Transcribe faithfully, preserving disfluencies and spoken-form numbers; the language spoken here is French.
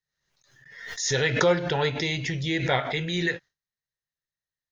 Ces récoltes ont été étudiées par Emil